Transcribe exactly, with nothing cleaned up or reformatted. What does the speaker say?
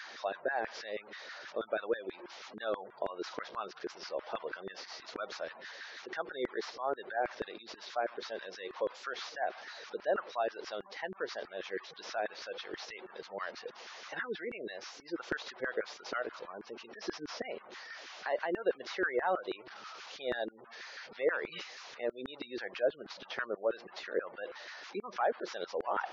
client back saying, oh, and by the way, we know all of this correspondence because this is all public on the S E C's website. The company responded back that it uses five percent as a, quote, first step, but then applies its own ten percent measure to decide if such a restatement is warranted. And I was reading this, these are the first two paragraphs of this article, and I'm thinking, this is insane. I, I know that materiality can vary, and we need to use our judgment to determine what is material, but even five percent is a lot.